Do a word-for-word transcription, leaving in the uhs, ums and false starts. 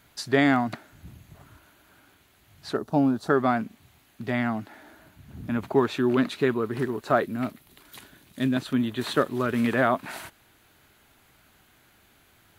down, start pulling the turbine down, and of course your winch cable over here will tighten up, and that's when you just start letting it out.